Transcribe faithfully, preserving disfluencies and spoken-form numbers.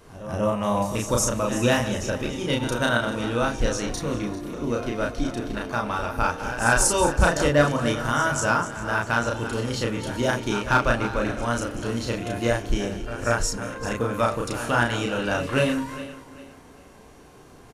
I don't know ni kwa sababu gani, hasa pengine kutokana na mwili wake ya Zaituni huwa kiva kitu kinakaa mahala pake. So pati ya Diamond ikaanza na akaanza kutuonyesha vitu vyake. Hapa ndipo alipoanza kutuonyesha vitu vyake rasmi. Alikuwa amevaa koti fulani hilo la green